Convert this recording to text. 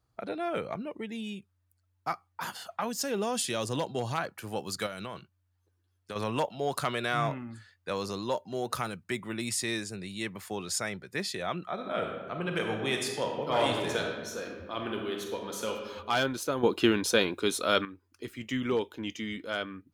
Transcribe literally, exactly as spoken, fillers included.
I don't know. I'm not really. I, I would say last year I was a lot more hyped with what was going on. There was a lot more coming out. Mm. There was a lot more kind of big releases, and the year before the same. But this year, I'm, I don't know. I'm in a bit of a weird spot. What about oh, you? Exactly same. I'm in a weird spot myself. I understand what Kieran's saying because um, if you do look and you do um,